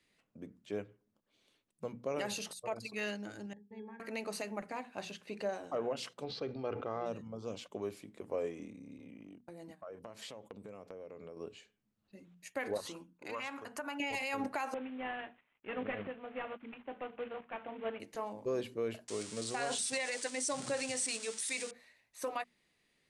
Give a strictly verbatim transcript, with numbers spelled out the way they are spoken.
Digo-te já. Não me E parece. achas que o Sporting eh, n- n- nem marca, nem consegue marcar? Achas que fica Ah, eu acho que consegue marcar, mas acho que o Benfica vai, a ganhar? vai, vai fechar o campeonato agora na luz. Sim. Espero Eu que acho, sim. eu É- acho que é- também é, é um consegue. bocado a minha. Eu não quero ser demasiado otimista para depois não ficar tão desanimado. Então, Pois, pois, pois, mas eu estás a acho. perceber? Eu também sou um bocadinho assim. Eu prefiro. Sou mais.